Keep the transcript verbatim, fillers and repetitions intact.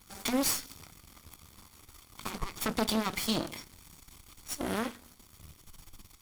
Thanks for picking up here, sir.